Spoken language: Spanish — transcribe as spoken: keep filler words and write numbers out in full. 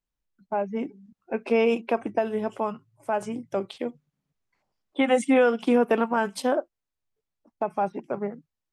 Fácil. Ok, capital de Japón. Fácil, Tokio. ¿Quién escribió El Quijote de la Mancha? Está fácil también.